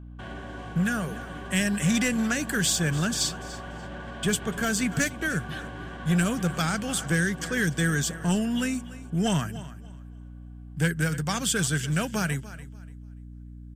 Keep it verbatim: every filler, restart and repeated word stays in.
No, and he didn't make her sinless just because he picked her. You know, the Bible's very clear. There is only one. The, the, the Bible says there's nobody